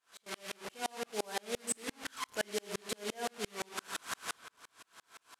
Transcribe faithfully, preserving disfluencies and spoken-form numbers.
kusherehekea kuwaenzi waliojitolea